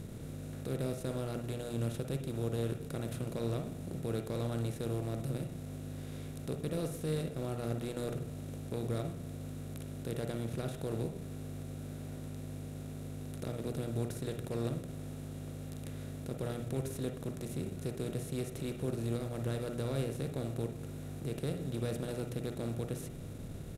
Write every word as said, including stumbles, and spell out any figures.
তো এটা হচ্ছে আমার আরডুইনো ইউনোর সাথে কিবোর্ডের কানেকশন করলাম, উপরে কলাম আর নিচে রোর মাধ্যমে। তো এটা হচ্ছে আমার আরডুইনোর প্রোগ্রাম। তো এটাকে আমি ফ্ল্যাশ করব। তো আমি প্রথমে বোর্ড সিলেক্ট করলাম, তারপর আমি পোর্ট সিলেক্ট করতেছি, যেহেতু এটা C S three four zero আমার ড্রাইভার দেওয়াই আছে কম পোর্ট দেখে, ডিভাইস ম্যানেজার থেকে কম পোর্টে